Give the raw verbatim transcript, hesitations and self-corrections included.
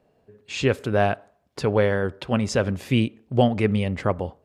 shift that to where twenty-seven feet won't get me in trouble.